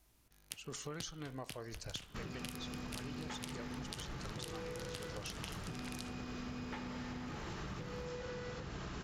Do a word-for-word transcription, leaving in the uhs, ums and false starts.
Sus flores son hermafroditas, pequeñas, amarillas y algunas presentan estípulas rosas.